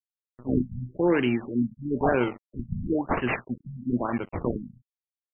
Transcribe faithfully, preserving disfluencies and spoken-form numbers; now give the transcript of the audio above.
authorities in the road to on the patrol.